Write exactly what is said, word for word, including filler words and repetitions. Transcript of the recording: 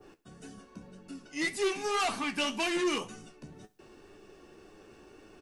Иди нахуй, долбоёб!